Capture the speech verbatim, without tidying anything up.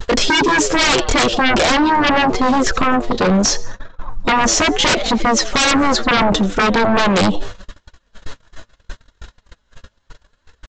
but he disliked taking anyone into his confidence on the subject of his father's want of ready money.